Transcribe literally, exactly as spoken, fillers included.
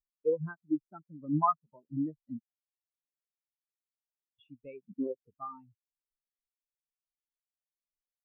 It will have to be something remarkable in this instance. She bade the dwarf goodbye.